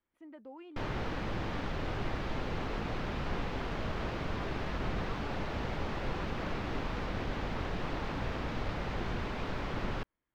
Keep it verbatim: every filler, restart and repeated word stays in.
Doğu il